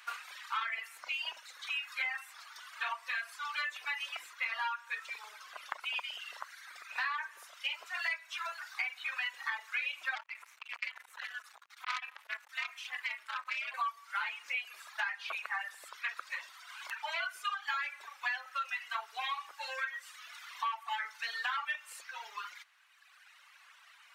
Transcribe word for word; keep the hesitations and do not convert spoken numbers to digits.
Our esteemed chief guest, Doctor Surajmani Stella Couture, D D, Matt's intellectual acumen and range of experiences find reflection in the wave of writings that she has scripted. I'd also like to welcome in the warm folds of our beloved school